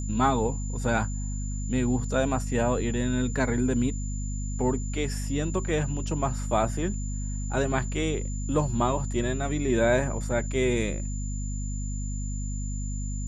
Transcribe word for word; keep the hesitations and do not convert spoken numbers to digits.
mago, o sea, me gusta demasiado ir en el carril de mid porque siento que es mucho más fácil. Además que los magos tienen habilidades, o sea que